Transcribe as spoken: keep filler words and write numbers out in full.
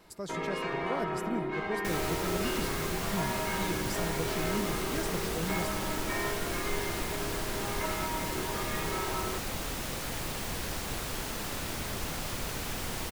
Достаточно часто это бывает, быстрее, вы просто экономитесь, и самые большие минусы тестов, что они нас...